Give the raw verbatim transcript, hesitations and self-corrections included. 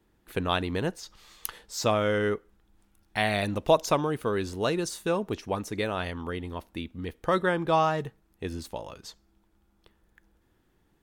for ninety minutes. So, and the plot summary for his latest film, which once again I am reading off the Myth Program Guide, is as follows.